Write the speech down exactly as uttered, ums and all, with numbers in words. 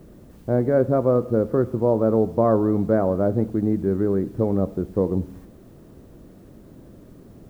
Uh, guys, how about, uh, first of all, that old barroom ballad? I think we need to really tone up this program.